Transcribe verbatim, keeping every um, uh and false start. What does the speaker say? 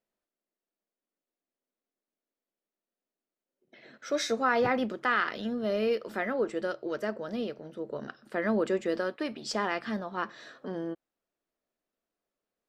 说实话，压力不大，因为反正我觉得我在国内也工作过嘛，反正我就觉得对比下来看的话，嗯。